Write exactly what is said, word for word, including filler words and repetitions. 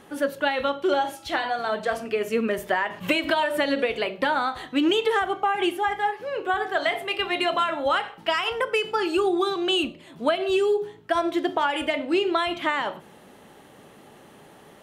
the subscriber plus channel now, just in case you missed that. We've got to celebrate, like duh, we need to have a party. So I thought, hmm, Pranita, let's make a video about what kind of people you will meet when you come to the party that we might have.